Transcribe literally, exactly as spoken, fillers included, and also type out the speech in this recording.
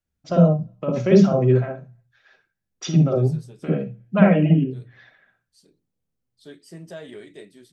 这呃非常厉害，体能，是是是是，对，耐力，是，所以现在有一点就是